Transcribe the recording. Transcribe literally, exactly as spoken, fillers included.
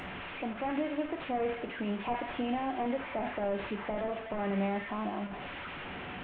Confronted with the choice between cappuccino and espresso, he settled for an Americano.